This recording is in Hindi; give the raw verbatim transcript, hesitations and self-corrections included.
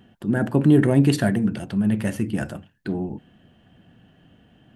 तो मैं आपको अपनी ड्राइंग की स्टार्टिंग बताता हूँ मैंने कैसे किया था। तो